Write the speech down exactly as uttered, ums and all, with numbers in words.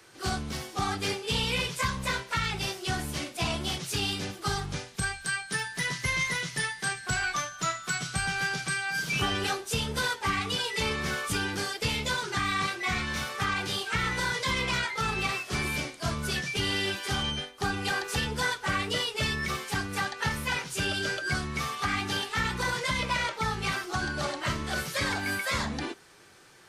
모든 일을 척척하는 요술쟁이 친구. 공룡 친구 바니는 친구들도 많아. 바니하고 놀다 보면 웃음꽃이 피죠. 공룡 친구 바니는 척척 박사 친구. 바니하고 놀다 보면 몸도 맘도 쑥쑥.